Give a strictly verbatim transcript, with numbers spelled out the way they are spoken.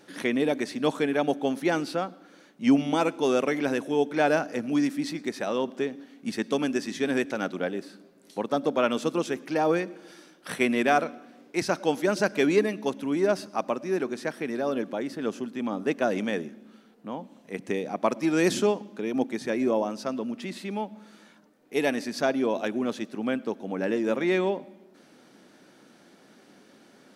genera que si no generamos confianza y un marco de reglas de juego clara, es muy difícil que se adopte y se tomen decisiones de esta naturaleza. Por tanto, para nosotros es clave generar esas confianzas que vienen construidas a partir de lo que se ha generado en el país en las últimas décadas y media, ¿no? Este, a partir de eso, creemos que se ha ido avanzando muchísimo. Era necesario algunos instrumentos como la ley de riego.